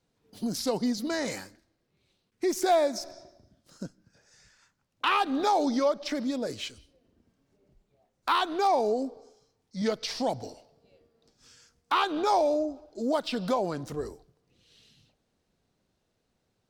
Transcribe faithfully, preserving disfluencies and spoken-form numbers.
So he's man. He says, I know your tribulation. I know your trouble. I know what you're going through.